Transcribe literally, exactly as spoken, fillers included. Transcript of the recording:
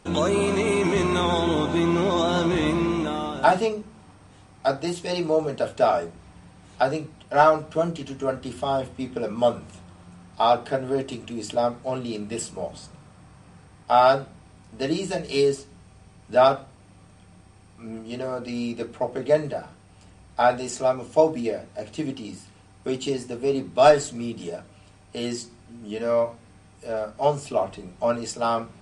I think at this very moment of time, I think around twenty to twenty-five people a month are converting to Islam only in this mosque. And the reason is that, you know, the, the propaganda and the Islamophobia activities, which is the very biased media, is, you know, uh, onslaughting on Islam